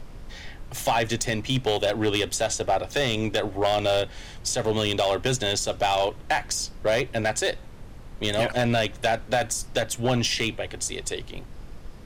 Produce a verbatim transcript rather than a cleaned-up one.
five to ten people that really obsess about a thing that run a several million dollar business about X, right? And that's it, you know. Yeah. And like that, that's that's one shape I could see it taking.